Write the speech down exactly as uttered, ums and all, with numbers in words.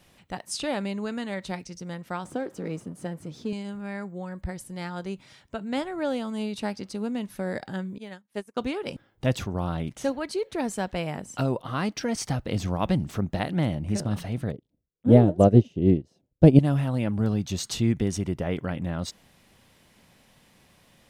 That's true. I mean, women are attracted to men for all sorts of reasons, sense of humor, warm personality, but men are really only attracted to women for, um, you know, physical beauty. That's right. So what'd you dress up as? Oh, I dressed up as Robin from Batman. He's cool. my favorite. Yeah, I love his shoes. But you know, Hallie, I'm really just too busy to date right now.